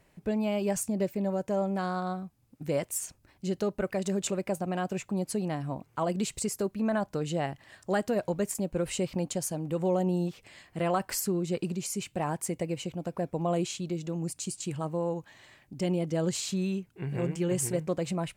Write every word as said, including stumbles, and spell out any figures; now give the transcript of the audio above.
úplně jasně definovatelná věc, že to pro každého člověka znamená trošku něco jiného. Ale když přistoupíme na to, že léto je obecně pro všechny časem dovolených, relaxu, že i když jsi v práci, tak je všechno takové pomalejší, jdeš domů s čistší hlavou, den je delší, mm-hmm, díl je mm-hmm. světlo, takže máš